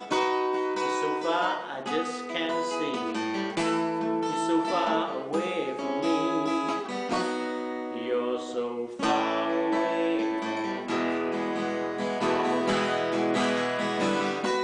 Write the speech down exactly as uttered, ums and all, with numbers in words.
You're so far, I just can't see. You're so far away from me. You're so far away.